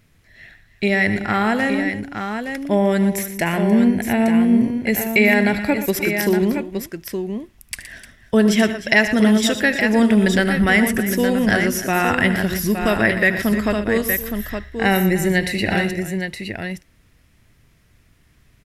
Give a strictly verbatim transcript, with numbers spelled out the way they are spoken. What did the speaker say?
eher in Aalen, eher in Aalen. Und dann, und dann ähm, ist er nach Cottbus gezogen. Nach Cottbus gezogen. Und ich habe erstmal noch in Stuttgart gewohnt und bin dann nach Mainz gezogen. Also es war einfach super weit weg von Cottbus. Ähm, wir sind natürlich auch nicht, wir sind natürlich auch nicht